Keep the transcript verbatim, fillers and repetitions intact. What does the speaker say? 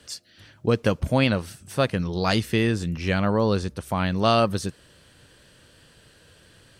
what the point of fucking life is in general. Is it to find love? Is it